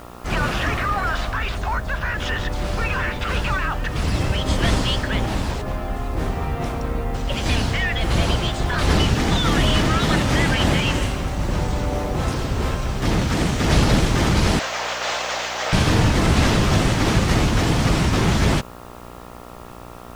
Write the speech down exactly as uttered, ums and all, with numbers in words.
You'll take her on the spaceport defenses! We gotta take her out! Reach the secret! It is imperative that he be stopped before he ruins everything!